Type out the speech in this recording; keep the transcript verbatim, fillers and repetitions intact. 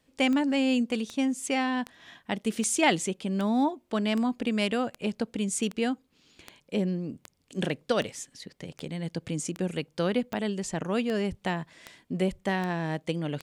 temas de inteligencia artificial, si es que no ponemos primero estos principios eh, rectores, si ustedes quieren, estos principios rectores para el desarrollo de esta, de esta tecnología.